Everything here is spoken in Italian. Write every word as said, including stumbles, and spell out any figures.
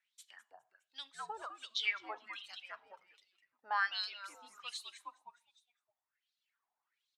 non solo geopoliticamente, ma anche psicofisica.